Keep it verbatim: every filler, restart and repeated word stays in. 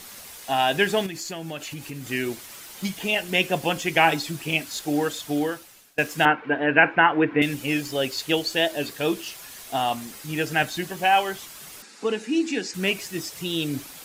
Uh, there's only so much he can do. He can't make a bunch of guys who can't score score. That's not that's not within his like skill set as a coach. Um, he doesn't have superpowers. But if he just makes this team